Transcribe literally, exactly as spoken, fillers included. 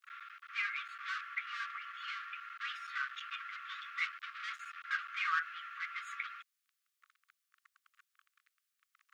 There is no peer-reviewed research into the effectiveness of therapy for this condition.